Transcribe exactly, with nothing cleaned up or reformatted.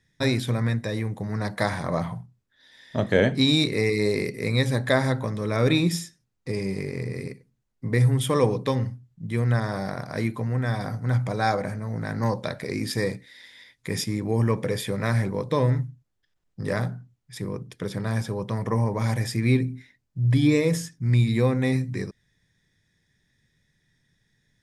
y solamente hay un, como una caja abajo. Ok. Y eh, en esa caja, cuando la abrís, eh, ves un solo botón y una, hay como una, unas palabras, ¿no? Una nota que dice que si vos lo presionás el botón, ¿ya? Si vos presionás ese botón rojo, vas a recibir diez millones de